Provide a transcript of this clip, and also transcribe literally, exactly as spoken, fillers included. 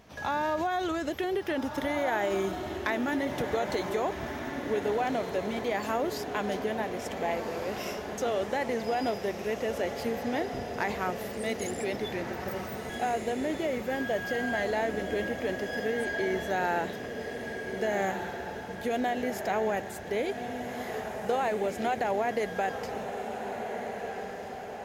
Uh, well, with the twenty twenty-three, I, I managed to get a job with one of the media house. I'm a journalist, by the way. So that is one of the greatest achievements I have made in twenty twenty-three. Uh, the major event that changed my life in twenty twenty-three is uh, the Journalist Awards Day. Though I was not awarded, but